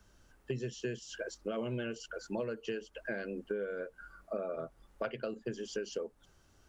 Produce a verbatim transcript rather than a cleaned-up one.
physicists, astronomers, cosmologists, and uh, uh, particle physicists. So